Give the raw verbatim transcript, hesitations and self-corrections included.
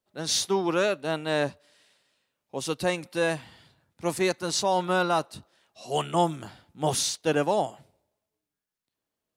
den store, den, och så tänkte profeten Samuel att honom måste det vara.